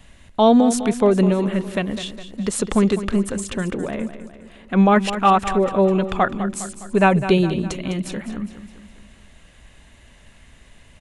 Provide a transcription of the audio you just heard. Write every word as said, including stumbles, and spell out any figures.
Almost before the gnome had finished, the disappointed princess turned away and marched off to her own apartments without deigning to answer him.